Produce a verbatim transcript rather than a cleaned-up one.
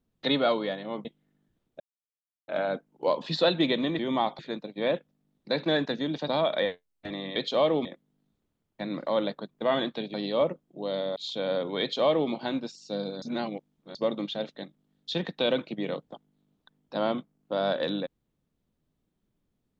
غريبه قوي يعني. هو بي- آه في سؤال بيجنني في يوم مع في الانترفيوهات، لقيت ان الانترفيو اللي فاتها يعني اتش ار، كان اقول لك كنت بعمل انترفيو اي ار واتش ار ومهندس آه، اسمها بس برضه مش عارف، كان شركه طيران كبيره وبتاع. تمام.